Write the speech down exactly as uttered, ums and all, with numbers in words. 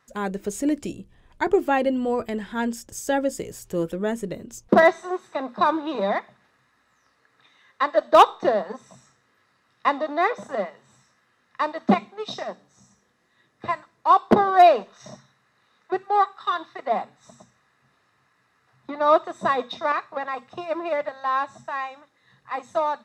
at the facility are providing more enhanced services to the residents. Persons can come here, and the doctors and the nurses and the technicians can operate with more confidence. You know, to sidetrack, when I came here the last time, I saw